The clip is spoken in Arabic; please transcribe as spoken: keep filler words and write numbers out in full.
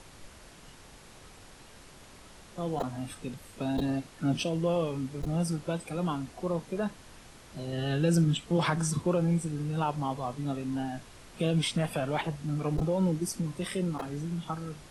طبعا هيختلف. فاحنا ان شاء الله بمناسبة بقى الكلام عن الكورة وكده، آه لازم نشوفوا حجز كورة ننزل نلعب مع بعضينا، لان كده مش نافع الواحد من رمضان وجسمه تخن، عايزين نحرك